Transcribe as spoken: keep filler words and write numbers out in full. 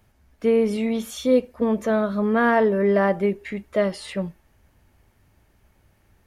Des huissiers continrent mal la députation.